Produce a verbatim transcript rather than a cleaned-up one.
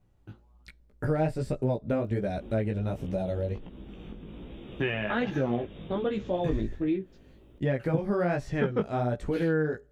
Harass us. Well, don't do that. I get enough of that already. Yeah. I don't. Somebody follow me, please. Yeah, go harass him. Uh, Twitter